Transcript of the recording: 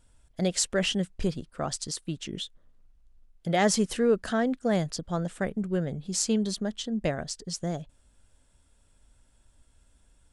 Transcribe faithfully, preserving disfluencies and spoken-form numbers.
An expression of pity crossed his features, and as he threw a kind glance upon the frightened women, he seemed as much embarrassed as they.